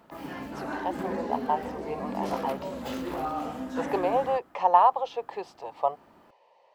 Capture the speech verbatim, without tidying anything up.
Zypressen sind am Rand zu sehen und eine alte. Das Gemälde Kalabrische Küste von